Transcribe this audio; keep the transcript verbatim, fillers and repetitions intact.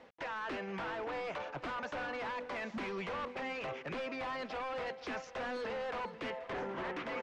got in my way. I promise, honey, I can feel your pain, and maybe I enjoy it just a little bit.